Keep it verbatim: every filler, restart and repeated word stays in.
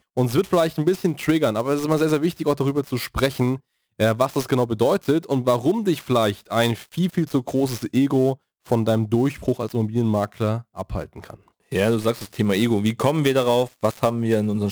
Und es wird vielleicht ein bisschen triggern, aber es ist immer sehr, sehr wichtig, auch darüber zu sprechen, äh, was das genau bedeutet und warum dich vielleicht ein viel, viel zu großes Ego von deinem Durchbruch als Immobilienmakler abhalten kann. Ja, du sagst das Thema Ego. Wie kommen wir darauf? Was haben wir in unseren